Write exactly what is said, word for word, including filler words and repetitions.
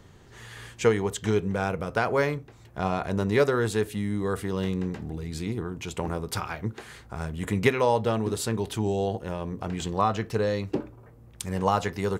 Show you what's good and bad about that way. Uh, and then the other is if you are feeling lazy or just don't have the time, uh, you can get it all done with a single tool. Um, I'm using Logic today. And in Logic, the other